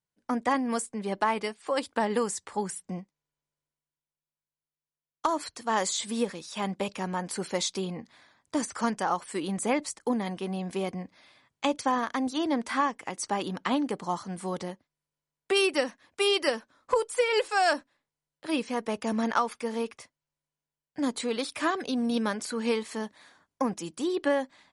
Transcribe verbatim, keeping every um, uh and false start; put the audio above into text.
Und dann mussten wir beide furchtbar losprusten. Oft war es schwierig, Herrn Beckermann zu verstehen. Das konnte auch für ihn selbst unangenehm werden. Etwa an jenem Tag, als bei ihm eingebrochen wurde. »Biede, Biede, Hutshilfe!« rief Herr Beckermann aufgeregt. Natürlich kam ihm niemand zu Hilfe, und die Diebe,